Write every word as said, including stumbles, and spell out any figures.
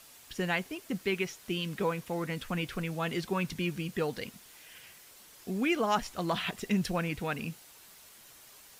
and I think the biggest theme going forward in twenty twenty-one is going to be rebuilding. We lost a lot in twenty twenty.